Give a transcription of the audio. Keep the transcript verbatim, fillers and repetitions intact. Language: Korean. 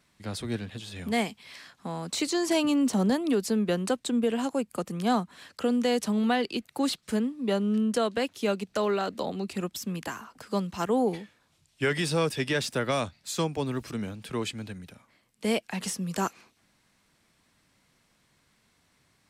가 소개를 해주세요. 네, 어, 취준생인 저는 요즘 면접 준비를 하고 있거든요. 그런데 정말 잊고 싶은 면접의 기억이 떠올라 너무 괴롭습니다. 그건 바로 여기서 대기하시다가 수험번호를 부르면 들어오시면 됩니다. 네, 알겠습니다.